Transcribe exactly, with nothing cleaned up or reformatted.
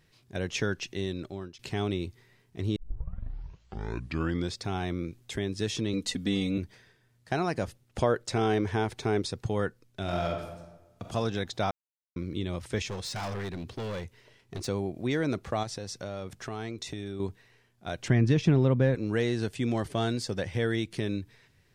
at a church in Orange County, and he, uh, during this time, transitioning to being kind of like a part-time, half-time support uh, apologetics dot com, you know, official salaried employee. And so we are in the process of trying to uh, transition a little bit and raise a few more funds so that Harry can